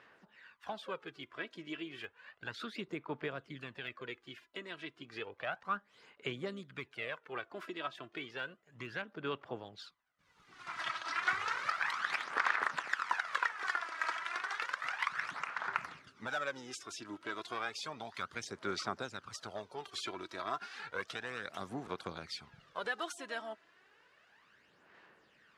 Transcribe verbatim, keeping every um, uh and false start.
François Petitpré qui dirige la Société coopérative d'intérêt collectif énergétique zéro quatre et Yannick Becker pour la Confédération paysanne des Alpes de Haute-Provence. Madame la ministre, s'il vous plaît, votre réaction donc après cette synthèse, après cette rencontre sur le terrain, euh, quelle est à vous votre réaction? D'abord, c'est des rencontres.